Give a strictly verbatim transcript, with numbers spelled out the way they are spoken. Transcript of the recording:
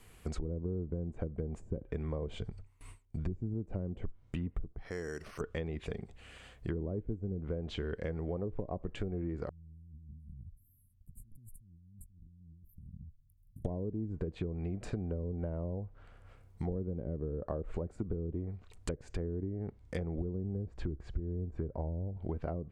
whatever events have been set in motion. This is the time to be prepared for anything. Your life is an adventure, and wonderful opportunities are qualities that you'll need to know now more than ever are flexibility, dexterity, and willingness to experience it all without